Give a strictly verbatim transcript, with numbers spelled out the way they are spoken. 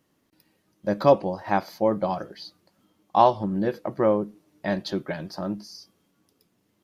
The couple have four daughters, all whom live abroad, and two grandsons.